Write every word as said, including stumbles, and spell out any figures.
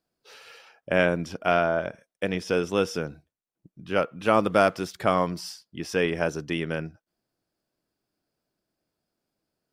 And uh, and he says, listen, Jo- John the Baptist comes, you say he has a demon.